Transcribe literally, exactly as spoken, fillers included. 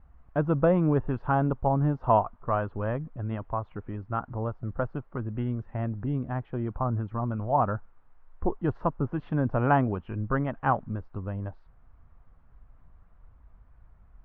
As a being with his hand upon his heart, cries Wegg, and the apostrophe is not the less impressive for the being's hand being actually upon his rum and water. Put your supposition into language, and bring it out, Mister Venus.